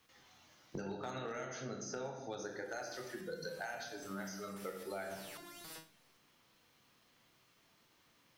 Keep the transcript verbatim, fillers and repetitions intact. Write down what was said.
The volcano eruption itself was a catastrophe, but the ash is an excellent fertilizer.